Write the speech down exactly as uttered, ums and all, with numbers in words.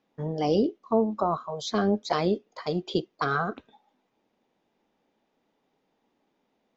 唔理，幫個後生仔睇跌打